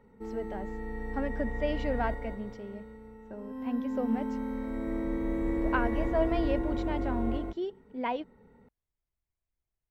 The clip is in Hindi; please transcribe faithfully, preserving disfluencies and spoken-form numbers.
with us. हमें खुद से ही शुरुआत करनी चाहिए. So thank you so much. तो आगे सर मैं ये पूछना चाहूँगी कि लाइफ